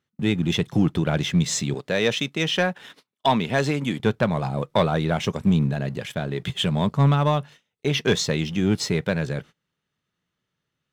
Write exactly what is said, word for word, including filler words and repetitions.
végül is egy kulturális misszió teljesítése, amihez én gyűjtöttem alá, aláírásokat minden egyes fellépésem alkalmával, és össze is gyűlt szépen ezer